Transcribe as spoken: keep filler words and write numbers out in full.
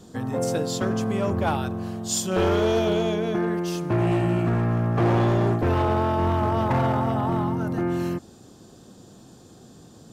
And it says, search me, O God. Search me, O God.